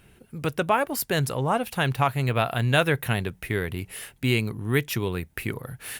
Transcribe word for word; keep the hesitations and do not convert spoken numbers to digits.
But the Bible spends a lot of time talking about another kind of purity, being ritually pure.